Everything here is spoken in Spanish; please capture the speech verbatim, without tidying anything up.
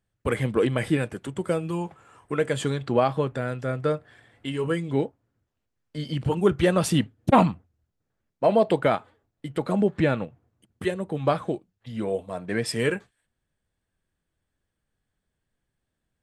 Por ejemplo, imagínate tú tocando una canción en tu bajo, tan, tan, tan, y yo vengo y, y pongo el piano así, ¡pam! Vamos a tocar. Y tocamos piano. Piano con bajo. Dios, man, debe ser.